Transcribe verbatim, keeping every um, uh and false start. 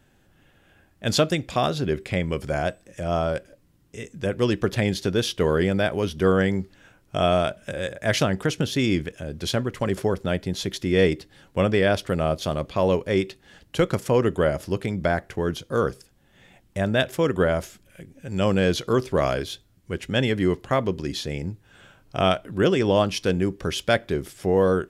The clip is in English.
And something positive came of that uh, it, that really pertains to this story, and that was during, uh, actually on Christmas Eve, uh, December twenty-fourth, nineteen sixty-eight, one of the astronauts on Apollo eight took a photograph looking back towards Earth. And that photograph, known as Earthrise, which many of you have probably seen, uh, really launched a new perspective for